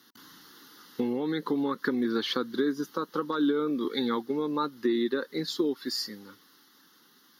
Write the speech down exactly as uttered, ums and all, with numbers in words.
Um homem com uma camisa xadrez está trabalhando em alguma madeira em sua oficina.